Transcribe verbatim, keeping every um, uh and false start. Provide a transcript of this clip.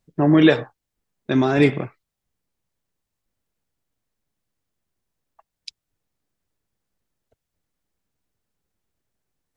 No muy lejos, de Madrid, pues.